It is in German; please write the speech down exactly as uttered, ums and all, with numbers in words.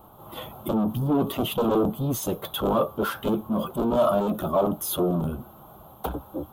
Im Biotechnologiesektor besteht noch immer eine Grauzone.